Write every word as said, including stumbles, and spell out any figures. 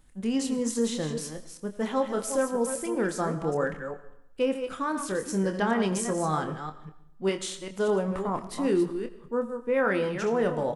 These musicians, with the help of several singers on board, gave concerts in the dining salon, which, though impromptu, were very enjoyable.